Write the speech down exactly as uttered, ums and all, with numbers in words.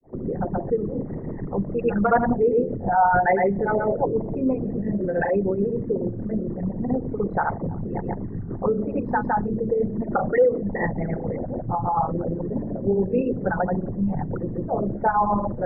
फिर उसकी नंबर गई लाइट चला हुआ, उसकी में किसी ने लड़ाई हुई तो उसमें दूसरे ने उसको चार किया और उसी के साथ शादी के लिए जिसने कपड़े पहने हुए थे वो भी बरामद नहीं है पुलिस और उसका